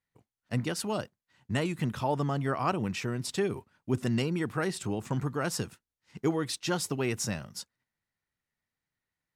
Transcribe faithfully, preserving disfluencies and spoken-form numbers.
And guess what? Now you can call them on your auto insurance too with the Name Your Price tool from Progressive. It works just the way it sounds.